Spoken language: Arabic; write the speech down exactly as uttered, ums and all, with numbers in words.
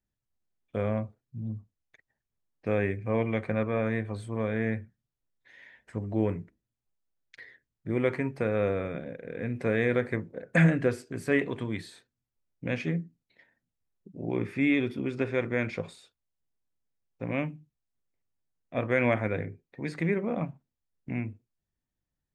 اه. مم. طيب هقول لك انا بقى ايه فزورة ايه في الجون. بيقول لك انت انت ايه راكب انت سايق اتوبيس، ماشي، وفي الاتوبيس ده فيه أربعين شخص، تمام. أربعين واحد، ايوه اتوبيس كبير بقى. مم.